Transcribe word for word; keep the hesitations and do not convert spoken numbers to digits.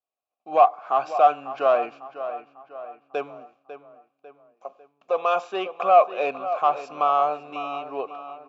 What Hassan Drive, them, them, them, Temasek Club and Hasmani Road.